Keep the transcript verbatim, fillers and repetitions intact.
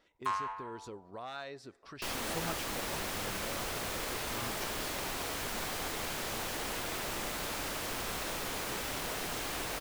is that there's a rise of Christianity. So much more.